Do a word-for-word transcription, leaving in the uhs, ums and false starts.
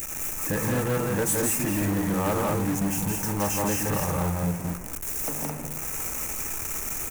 Der innere, westlich gelegene gerade Anwesen war schlechter erhalten.